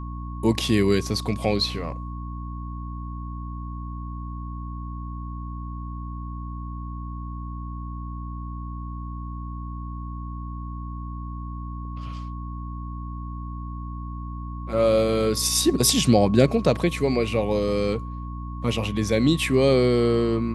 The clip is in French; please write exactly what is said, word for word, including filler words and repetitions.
Ok, ouais, ça se comprend aussi, ouais. Euh, si, si, bah si, je m'en rends bien compte après, tu vois, moi, genre, euh, enfin, genre j'ai des amis, tu vois, euh,